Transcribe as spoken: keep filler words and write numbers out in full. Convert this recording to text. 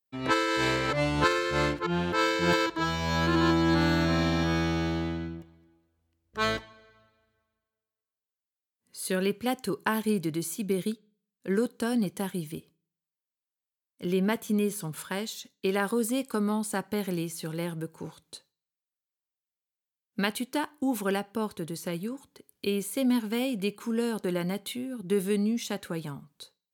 Sur les plateaux arides de Sibérie, l'automne est arrivé. Les matinées sont fraîches et la rosée commence à perler sur l'herbe courte. Matuta ouvre la porte de sa yourte et s'émerveille des couleurs de la nature devenue chatoyantes.